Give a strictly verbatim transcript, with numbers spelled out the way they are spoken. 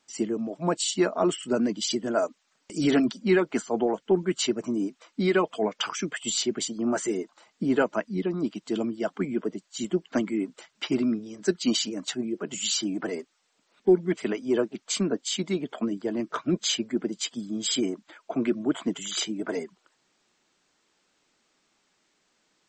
시르 모하마치 알수단나기 시들라 이런 이렇게 서도로 돌고 치버티니 이러 돌아 착수 부지 치버시 임마세 이러파 이런 얘기 들으면 약부 유버의 지독 단계 피림이 인접 진시한 처유버 주시 유버에 돌고 틀라 이렇게 친다 치디기 돈에 열린 강치 유버의 지기 인시 공개 못내 주시 유버에